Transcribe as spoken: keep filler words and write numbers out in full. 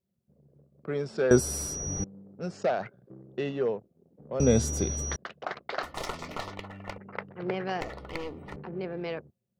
Princess Nsa Eyo Honesty. I've never, um, I've never met a